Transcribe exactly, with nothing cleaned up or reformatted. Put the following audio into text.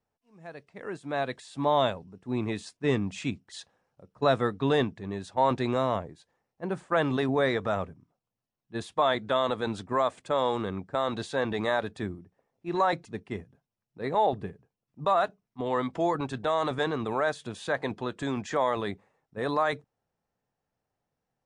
He had a charismatic smile between his thin cheeks, a clever glint in his haunting eyes, and a friendly way about him. Despite Donovan's gruff tone and condescending attitude, he liked the kid. They all did. But, more important to Donovan and the rest of Second Platoon Charlie, they liked